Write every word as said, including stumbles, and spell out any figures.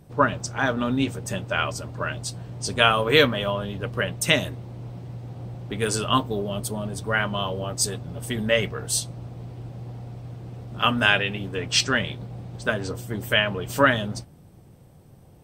prints. I have no need for ten thousand prints. So guy over here may only need to print ten because his uncle wants one, his grandma wants it, and a few neighbors. I'm not in either extreme. It's not just a few family friends.